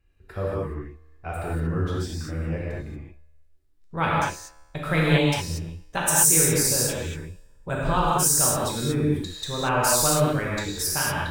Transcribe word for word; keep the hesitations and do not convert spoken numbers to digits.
Recovery after an emergency craniectomy. Right, a craniectomy. That's a serious surgery, where part of the skull is removed to allow a swelling brain to expand.